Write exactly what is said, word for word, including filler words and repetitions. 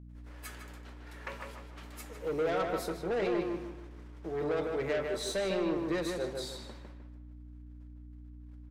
In the opposite plane, we look, we have the same distance